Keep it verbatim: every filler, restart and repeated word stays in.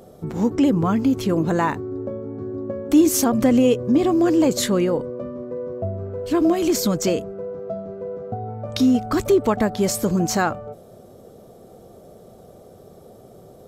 भोकले मर्ने थियौं होला। ती शब्दले मेरो मनलाई छोयो र मैले सोचे कि कति पटक यस्तो हुन्छ।